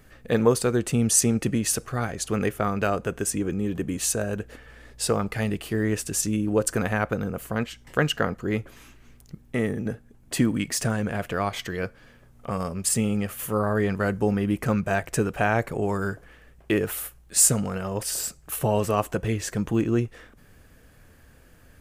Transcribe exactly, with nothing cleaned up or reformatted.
And most other teams seemed to be surprised when they found out that this even needed to be said. So I'm kind of curious to see what's going to happen in the French French Grand Prix in two weeks' time after Austria. Um, seeing if Ferrari and Red Bull maybe come back to the pack, or if someone else falls off the pace completely.